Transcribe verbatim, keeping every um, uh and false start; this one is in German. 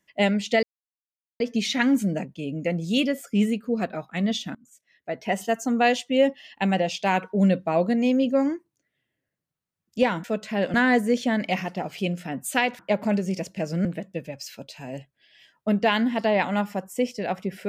ähm, stelle ich die Chancen dagegen, denn jedes Risiko hat auch eine Chance. Bei Tesla zum Beispiel einmal der Start ohne Baugenehmigung. Ja, Vorteil nahe sichern, er hatte auf jeden Fall Zeit, er konnte sich das Personenwettbewerbsvorteil. Und dann hat er ja auch noch verzichtet auf die